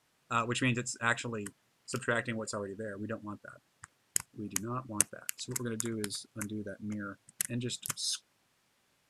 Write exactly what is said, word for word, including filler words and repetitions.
uh, which means it's actually subtracting what's already there. We don't want that. We do not want that. So what we're going to do is undo that mirror and just